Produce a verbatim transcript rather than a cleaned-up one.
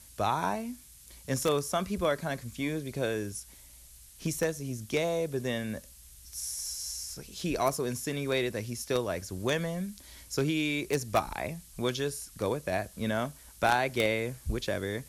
bi. And so some people are kind of confused because he says that he's gay, but then he also insinuated that he still likes women. So he is bi. We'll just go with that, you know? Bi, gay, whichever.